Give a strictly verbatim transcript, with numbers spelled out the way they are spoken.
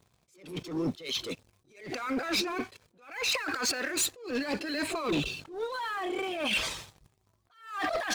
Serviciul muncește. El te-a angajat doar așa, ca să răspunzi la telefon. Oare? A, tot